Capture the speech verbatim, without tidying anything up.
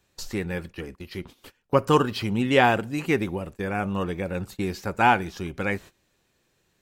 energetici. quattordici miliardi che riguarderanno le garanzie statali sui prezzi